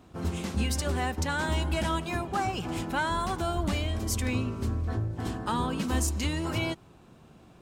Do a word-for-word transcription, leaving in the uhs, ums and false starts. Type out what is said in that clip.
You still have time, get on your way, follow the wind stream. All you must do is